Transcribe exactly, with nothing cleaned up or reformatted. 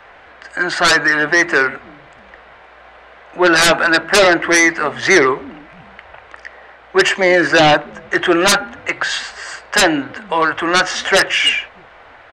inside the elevator will have an apparent weight of zero, which means that it will not extend or it will not stretch